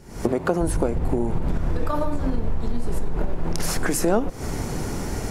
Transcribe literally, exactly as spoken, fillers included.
메카 선수가 있고. 메카 선수는 이길 수 있을까요? 글쎄요?